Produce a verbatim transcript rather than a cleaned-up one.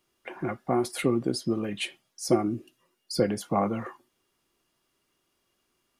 have passed through this village, son, said his father.